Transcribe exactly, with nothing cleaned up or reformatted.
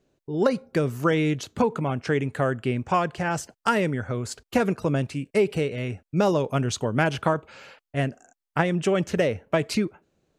Lake of Rage Pokemon Trading Card Game Podcast. I am your host, Kevin Clementi, aka Mellow underscore Magikarp, and I am joined today by two